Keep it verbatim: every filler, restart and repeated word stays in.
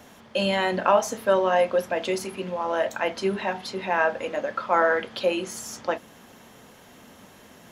And I also feel like with my Josephine wallet, I do have to have another card case, like